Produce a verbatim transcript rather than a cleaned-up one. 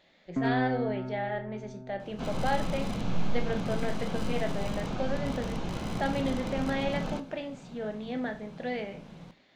pesado, ella necesita tiempo aparte, de pronto no esté considerando bien las cosas, entonces también ese tema de la comprensión y demás dentro de,